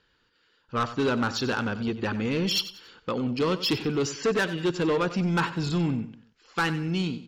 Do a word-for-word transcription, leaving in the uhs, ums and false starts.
رفته در مسجد اموی دمشق و اونجا چهل و سه دقیقه تلاوتی محزون، فنی